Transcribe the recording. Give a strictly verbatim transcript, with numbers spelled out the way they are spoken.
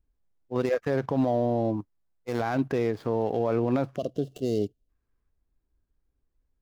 Podría ser como el antes o, o algunas partes que,